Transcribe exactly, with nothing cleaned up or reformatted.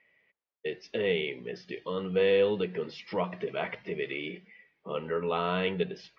Its aim is to unveil the constructive activity underlying the destruction